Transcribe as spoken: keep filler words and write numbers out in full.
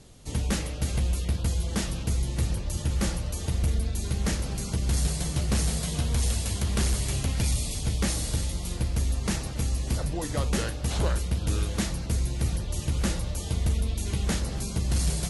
Boy got that crack, man.